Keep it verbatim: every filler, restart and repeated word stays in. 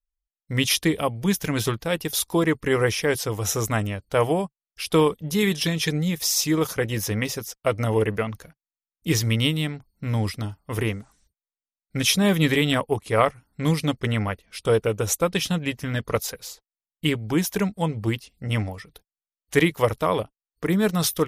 Мечты об быстром результате вскоре превращаются в осознание того, что девять женщин не в силах родить за месяц одного ребенка. Изменениям нужно время. Начиная внедрение о ке ар, нужно понимать, что это достаточно длительный процесс, и быстрым он быть не может. Три квартала — примерно столько